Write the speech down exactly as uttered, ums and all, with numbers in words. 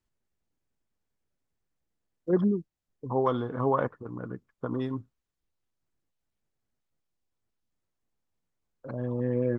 ابنه هو اللي هو اكل الملك، تمام. آه